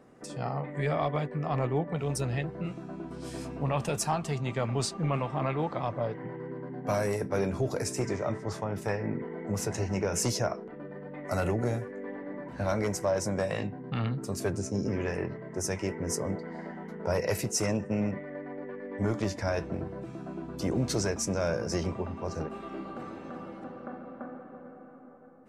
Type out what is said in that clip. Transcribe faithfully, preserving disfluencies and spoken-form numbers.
Ja, wir arbeiten analog mit unseren Händen und auch der Zahntechniker muss immer noch analog arbeiten. Bei, bei den hochästhetisch anspruchsvollen Fällen muss der Techniker sicher analoge Herangehensweisen wählen, mhm. sonst wird es nie individuell, das Ergebnis. Und bei effizienten Möglichkeiten, die umzusetzen, da sehe ich einen großen Vorteil.